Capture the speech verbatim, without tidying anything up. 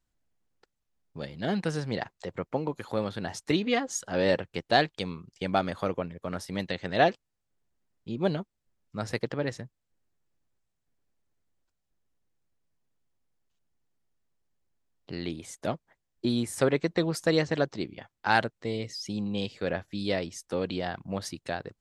Bueno, entonces mira, te propongo que juguemos unas trivias, a ver qué tal, quién, quién va mejor con el conocimiento en general. Y bueno, no sé qué te parece. Listo. ¿Y sobre qué te gustaría hacer la trivia? Arte, cine, geografía, historia, música,